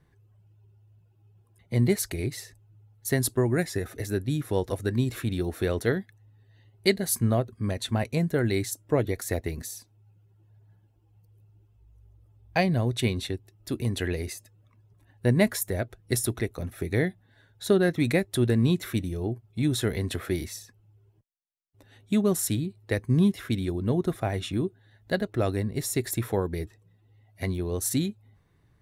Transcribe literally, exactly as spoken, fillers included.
In this case, since progressive is the default of the Neat Video filter, it does not match my interlaced project settings. I now change it to interlaced. The next step is to click Configure so that we get to the Neat Video user interface. You will see that Neat Video notifies you that the plugin is sixty-four bit, and you will see